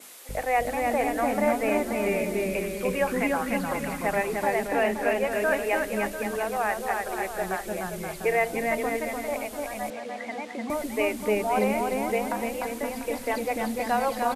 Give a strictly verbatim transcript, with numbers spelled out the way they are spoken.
Realmente el nombre del de, de, estudio Genógeno se realiza dentro del proyecto y ha sido vinculado al proyecto también. Y realmente consiste en el genético de tumores de pacientes que se han diagnosticado con